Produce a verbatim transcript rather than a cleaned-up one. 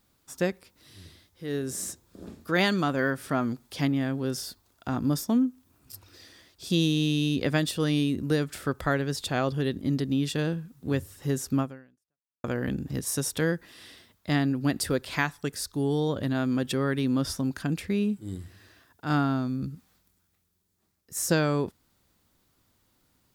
His grandmother from Kenya was uh, Muslim. He eventually lived for part of his childhood in Indonesia with his mother and father and his sister, and went to a Catholic school in a majority Muslim country. Mm. Um, so